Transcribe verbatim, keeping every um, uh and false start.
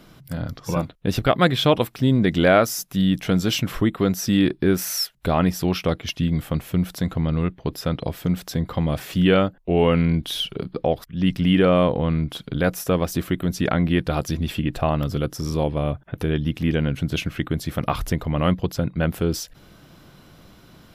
Ja, interessant. Ja, ich habe gerade mal geschaut auf Clean the Glass. Die Transition Frequency ist gar nicht so stark gestiegen, von fünfzehn Komma null Prozent auf fünfzehn Komma vier. Und auch League Leader und Letzter, was die Frequency angeht, da hat sich nicht viel getan. Also letzte Saison war, hatte der League Leader eine Transition Frequency von achtzehn Komma neun Prozent, Memphis.